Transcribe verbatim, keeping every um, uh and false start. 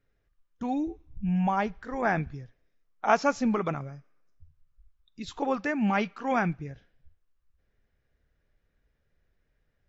To micro ampere, ऐसा symbol बना हुआ है, इसको बोलते हैं माइक्रो एम्पियर।